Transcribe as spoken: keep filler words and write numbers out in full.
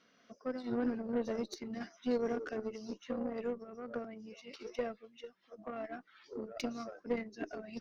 Abakora imibonano mpuzabitsina byibura kabiri mu cyumweru baba bagabanyije ibyago byo kurwara umutima kurenza abayikora